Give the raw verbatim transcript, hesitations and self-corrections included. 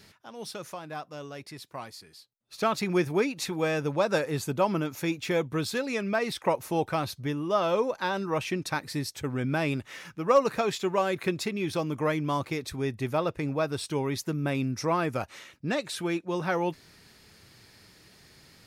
and also find out their latest prices. Starting with wheat, where the weather is the dominant feature, Brazilian maize crop forecast below and Russian taxes to remain. The rollercoaster ride continues on the grain market, with developing weather stories the main driver. Next week will herald